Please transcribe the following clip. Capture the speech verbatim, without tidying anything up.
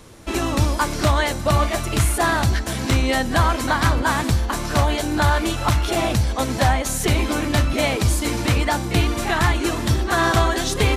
Ako je bogat i sam, nije normalan. Ako je mami okej, onda je sigurno gej. Svi bi da pipkaju, malo da štiti.